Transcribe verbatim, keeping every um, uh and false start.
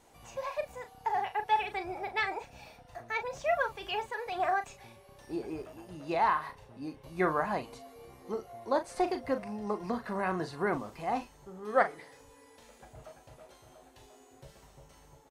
Two heads uh, are better than none. I'm sure we'll figure something out. Y yeah, y you're right. L let's take a good l look around this room, okay? Right.